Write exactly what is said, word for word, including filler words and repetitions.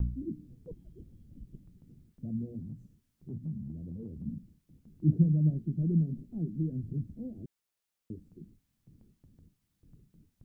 Vad Måns så himlade med ögonen. I själva verket hade Måns aldrig ens hört talas om